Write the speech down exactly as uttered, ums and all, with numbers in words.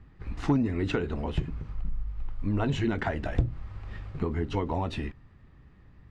歡迎你出嚟同我選，唔撚選啊契弟。尤其再講一次。